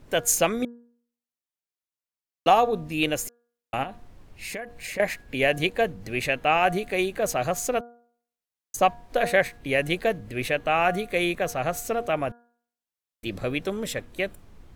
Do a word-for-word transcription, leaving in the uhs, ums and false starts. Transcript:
तत्सम्यक् अलावुद्दीनस्य षट्षष्ट्यधिकद्विशताधिकैकसहस्र सप्तषष्ट्यधिकद्विशताधिकैकसहस्रतम भवितुं शक्यते।